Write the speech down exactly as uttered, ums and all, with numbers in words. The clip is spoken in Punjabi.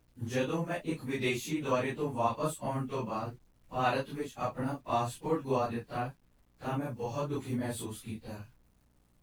ਜਦੋਂ ਮੈਂ ਇੱਕ ਵਿਦੇਸ਼ੀ ਦੌਰੇ ਤੋਂ ਵਾਪਸ ਆਉਣ ਤੋਂ ਬਾਅਦ ਭਾਰਤ ਵਿੱਚ ਆਪਣਾ ਪਾਸਪੋਰਟ ਗੁਆ ਦਿੱਤਾ ਤਾਂ ਮੈਂ ਬਹੁਤ ਦੁਖੀ ਮਹਿਸੂਸ ਕੀਤਾ।